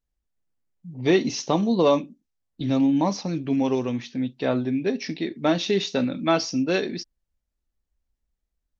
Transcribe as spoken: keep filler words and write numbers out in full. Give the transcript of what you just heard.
Ve İstanbul'da ben inanılmaz hani dumura uğramıştım ilk geldiğimde. Çünkü ben şey işte hani Mersin'de